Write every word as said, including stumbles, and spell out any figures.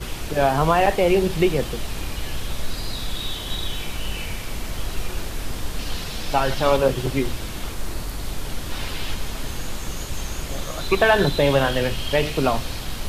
हमारे यहाँ तहरीक कुछ नहीं कहते। दाल चावल और घी कितना टाइम लगता है बनाने में वेज पुलाव?